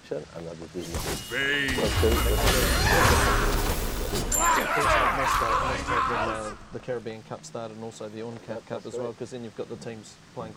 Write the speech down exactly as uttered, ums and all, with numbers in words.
Another business. The Caribbean Cup started and also the On Cup Cup as well, because then you've got the teams playing